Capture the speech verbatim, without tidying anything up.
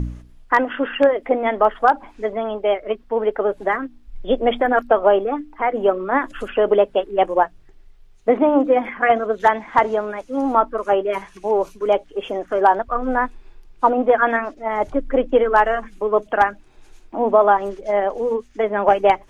Һәм шушы көннән башлап безнең инде республикабызда җитмештән артык гаилә һәр елны шушы бүләккә ия була. Безнең инде районыбыздан һәр елны иң матур гаилә бу бүләк өчен сайланып алына. Һәм инде аның төп критерийлары булып тора. Ул бала, ул безнең гаилә